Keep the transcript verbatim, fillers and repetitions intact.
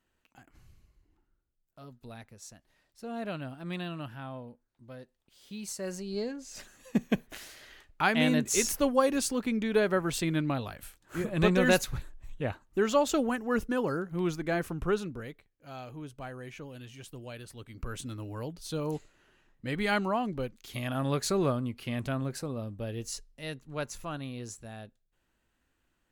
of Black Ascent. So I don't know. I mean, I don't know how, but he says he is. I mean, it's, it's the whitest looking dude I've ever seen in my life. Yeah, and but I know that's yeah. There's also Wentworth Miller, who is the guy from Prison Break, uh, who is biracial and is just the whitest looking person in the world. So maybe I'm wrong, but can't on looks alone. You can't on looks alone. But it's it. What's funny is that